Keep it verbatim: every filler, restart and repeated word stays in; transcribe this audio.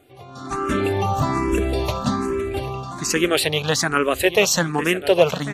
Y seguimos en Iglesia en Albacete, es el momento del rincón.